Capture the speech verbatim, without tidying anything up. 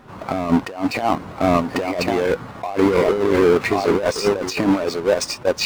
um, downtown. Um, downtown. The audio earlier of his arrest. That's him as arrest. That's